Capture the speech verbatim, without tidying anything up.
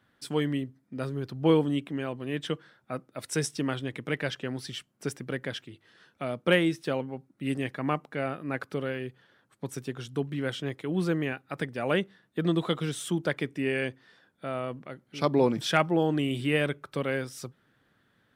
svojimi, nazvime to, bojovníkmi alebo niečo a, a v ceste máš nejaké prekážky a musíš cez tie prekážky uh, prejsť, alebo je nejaká mapka, na ktorej v podstate akože dobývaš nejaké územia a tak ďalej. Jednoducho akože sú také tie uh, šablóny. šablóny hier, ktoré sa